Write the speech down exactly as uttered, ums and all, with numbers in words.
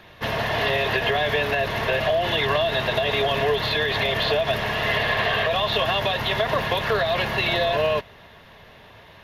And to drive in that the only run in the ninety-one World Series Game seven. But also, how about, you remember Booker out at the... Uh, oh.